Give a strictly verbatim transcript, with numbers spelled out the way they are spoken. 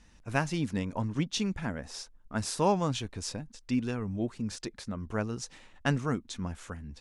That evening, on reaching Paris, I saw Monsieur Cassette, dealer in walking sticks and umbrellas, and wrote to my friend.